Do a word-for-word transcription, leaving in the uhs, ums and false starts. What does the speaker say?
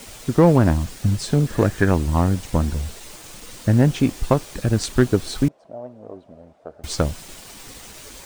The girl went out and soon collected a large bundle, and then she plucked at a sprig of sweet-smelling rosemary for herself.